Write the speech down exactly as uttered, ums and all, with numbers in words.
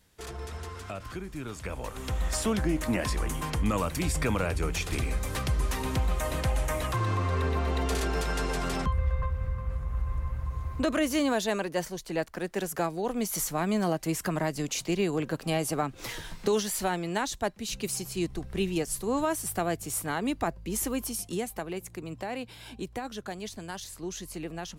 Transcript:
Открытый разговор с Ольгой Князевой на Латвийском радио четыре. Добрый день, уважаемые радиослушатели. Открытый разговор вместе с вами на Латвийском радио четыре. Ольга Князева. Тоже с вами наши подписчики в сети YouTube. Приветствую вас. Оставайтесь с нами, подписывайтесь и оставляйте комментарии. И также, конечно, наши слушатели в нашем